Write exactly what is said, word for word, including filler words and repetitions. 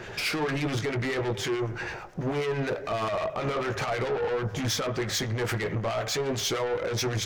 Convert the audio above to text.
sure he was going to be able to win uh, another title or do something significant in boxing, and so as a result,